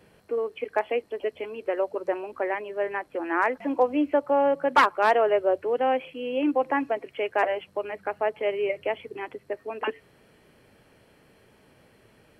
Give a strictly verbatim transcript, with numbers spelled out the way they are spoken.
circa șaisprezece mii de locuri de muncă la nivel național. Sunt convinsă că, că da, că are o legătură și e important pentru cei care își pornesc afaceri chiar și prin aceste fonduri